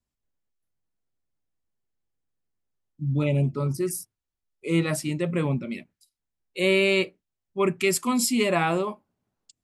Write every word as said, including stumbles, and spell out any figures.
Bueno, entonces, eh, la siguiente pregunta, mira. Eh, ¿por qué es considerado